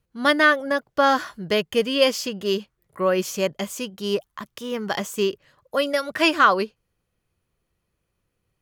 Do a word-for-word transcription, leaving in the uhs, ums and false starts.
ꯃꯅꯥꯛ ꯅꯛꯄ ꯕꯦꯀꯦꯔꯤ ꯑꯁꯤꯒꯤ ꯀ꯭ꯔꯣꯏꯁꯦꯟꯠ ꯑꯁꯤꯒꯤ ꯑꯀꯦꯝꯕ ꯑꯁꯤ ꯑꯣꯏꯅꯝꯈꯩ ꯍꯥꯎꯏ ꯫